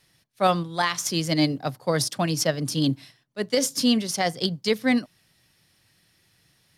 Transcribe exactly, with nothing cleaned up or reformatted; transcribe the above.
from last season and, of course, twenty seventeen. But this team just has a different